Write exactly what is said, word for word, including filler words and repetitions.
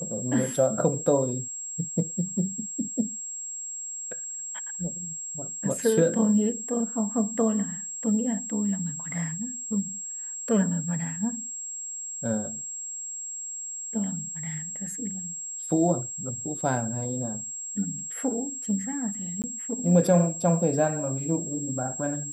Lựa chọn không tôi. Mọi, Thật mọi sự chuyện tôi nghĩ tôi không không tôi là tôi nghĩ là tôi là người quả đáng á. Ừ. Tôi là người quả đáng á. à, Tôi là người quả đáng thật sự là phũ à? Là phũ phàng hay là ừ. Phũ chính xác là thế. Phũ. Nhưng mà trong trong thời gian mà ví dụ như bà quen